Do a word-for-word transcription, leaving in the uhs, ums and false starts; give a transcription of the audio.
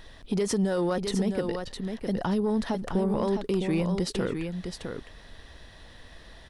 He doesn't know what, to, make know what to make of it, and I won't have and poor old Adrian disturbed. Adrian disturbed.